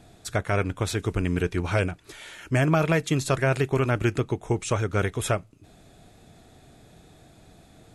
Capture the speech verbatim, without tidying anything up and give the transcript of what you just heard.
का कारण कसैको पनि मृत्यु भएन। म्यानमारलाई चीन सरकारले कोरोना विरुद्धको खोप सहयोग गरेको छ।